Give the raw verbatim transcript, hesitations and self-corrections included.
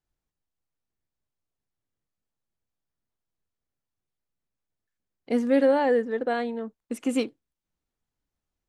Es verdad, es verdad, y no. Es que sí.